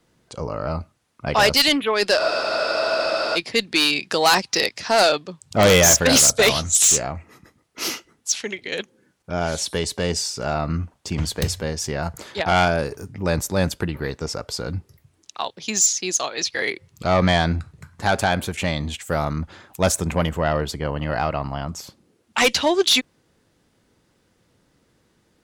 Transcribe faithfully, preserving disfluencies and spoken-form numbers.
Allura. I, oh, I did enjoy the. Uh, it could be Galactic Hub. Oh yeah, I forgot about that one. Yeah, it's pretty good. Uh, space base, um, Team Space Base. Yeah. Yeah. Uh, Lance, Lance, pretty great this episode. Oh, he's he's always great. Oh man, how times have changed from less than twenty-four hours ago when you were out on Lance. I told you.